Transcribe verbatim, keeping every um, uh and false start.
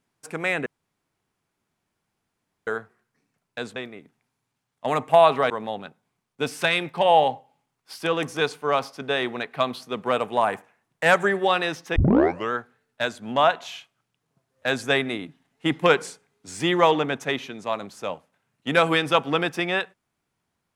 commanded as they need. I want to pause right for a moment. The same call still exists for us today when it comes to the bread of life. Everyone is together as much as they need. He puts zero limitations on himself. You know who ends up limiting it?